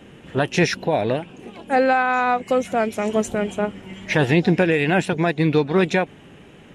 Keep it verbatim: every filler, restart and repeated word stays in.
La ce școală? La Constanța, în Constanța. Și ați venit în pelerinaj tocmai din Dobrogea